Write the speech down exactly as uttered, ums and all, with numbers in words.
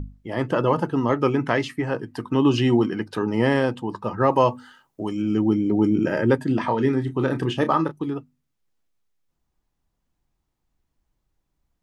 يعني انت ادواتك النهارده اللي انت عايش فيها التكنولوجي والالكترونيات والكهرباء وال... وال... والالات اللي حوالينا دي كلها، انت مش هيبقى عندك كل ده.